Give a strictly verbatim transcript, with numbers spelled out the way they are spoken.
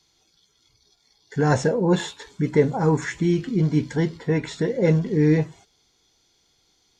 Klasse Ost mit dem Aufstieg in die dritthöchste N Ö